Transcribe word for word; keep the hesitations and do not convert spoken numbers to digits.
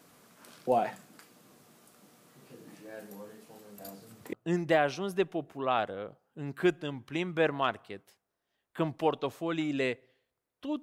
Why? Îndeajuns de populară încât în plin bear market, când portofoliile